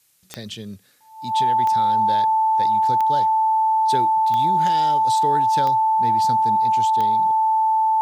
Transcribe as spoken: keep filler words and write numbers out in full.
attention each and every time that, that you click play. So do you have a story to tell? Maybe something interesting